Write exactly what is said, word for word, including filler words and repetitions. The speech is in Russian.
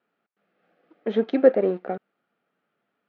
жуки батарейка